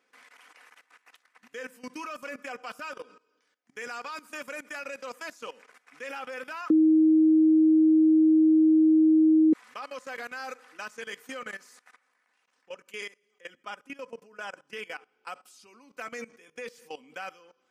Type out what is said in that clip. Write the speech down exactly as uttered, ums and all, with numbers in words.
del futuro frente al pasado, del avance frente al retroceso, de la verdad. Vamos a ganar las elecciones porque el Partido Popular llega absolutamente desfondado